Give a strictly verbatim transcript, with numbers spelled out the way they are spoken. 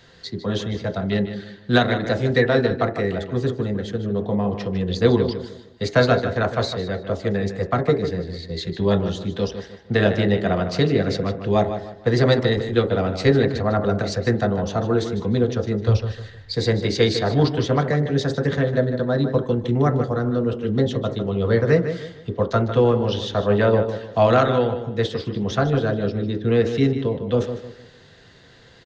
Sí, por eso inicia también la rehabilitación integral del Parque de las Cruces con una inversión de uno coma ocho millones de euros. Esta es la tercera fase de actuación en este parque, que se, se sitúa en los distritos de La Tienda y Carabanchel, y ahora se va a actuar precisamente en el distrito de Carabanchel, en el que se van a plantar setenta nuevos árboles, cinco mil ochocientos sesenta y seis arbustos. Se marca dentro de esa estrategia del Ayuntamiento de Madrid por continuar mejorando nuestro inmenso patrimonio verde, y por tanto hemos desarrollado a lo largo de estos últimos años, del año dos mil diecinueve, ciento doce